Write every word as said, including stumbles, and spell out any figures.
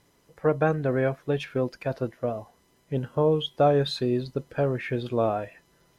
Prebendary of Lichfield Cathedral, in whose diocese the parishes lie.